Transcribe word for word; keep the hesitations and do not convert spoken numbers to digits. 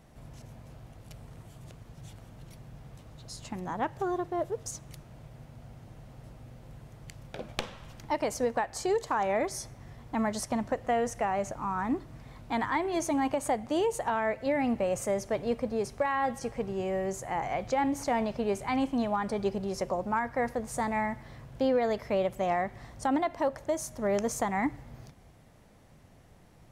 Just trim that up a little bit, oops. Okay, so we've got two tires, and we're just gonna put those guys on. And I'm using, like I said, these are earring bases, but you could use brads, you could use a, a gemstone, you could use anything you wanted. You could use a gold marker for the center, be really creative there. So I'm gonna poke this through the center.